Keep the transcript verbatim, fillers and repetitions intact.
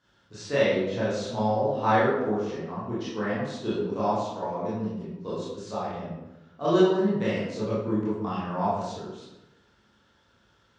The stage had a small, higher portion on which Graham stood with Ostrog and Lincoln close beside him, a little in advance of a group of minor officers.